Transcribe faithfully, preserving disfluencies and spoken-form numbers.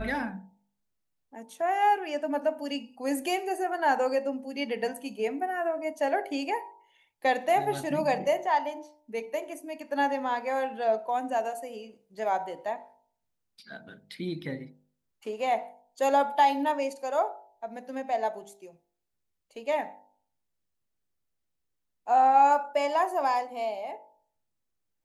क्या? अच्छा यार, ये तो मतलब पूरी क्विज गेम जैसे बना दोगे तुम, पूरी डिडल्स की गेम बना दोगे। चलो ठीक है, करते हैं कोई फिर, बात शुरू नहीं। करते हैं चैलेंज। देखते हैं किसमें कितना दिमाग है और अ, कौन ज्यादा सही जवाब देता है। चलो ठीक है जी। ठीक है, चलो अब टाइम ना वेस्ट करो। अब मैं तुम्हें पहला पूछती हूँ, ठीक है। अ, पहला सवाल है